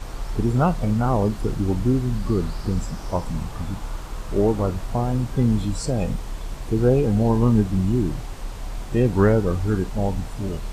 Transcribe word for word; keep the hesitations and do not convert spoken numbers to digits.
It is not acknowledged that you will do the good things often repeat, or by the fine things you say, for they are more learned than you. They have read or heard it all before.